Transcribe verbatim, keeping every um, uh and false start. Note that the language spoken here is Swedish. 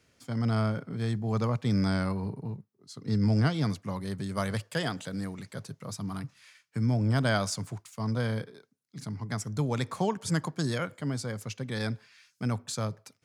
För jag menar, vi har ju båda varit inne och, och i många genusbloggar är vi ju varje vecka egentligen i olika typer av sammanhang. Hur många det är som fortfarande liksom har ganska dålig koll på sina kopior, kan man ju säga, första grejen. Men också att